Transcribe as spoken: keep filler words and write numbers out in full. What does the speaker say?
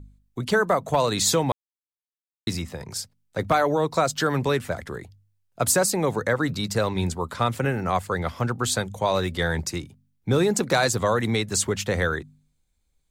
We care about quality so much. Easy things, like buy a world-class German blade factory. Obsessing over every detail means we're confident in offering a one hundred percent quality guarantee. Millions of guys have already made the switch to Harry.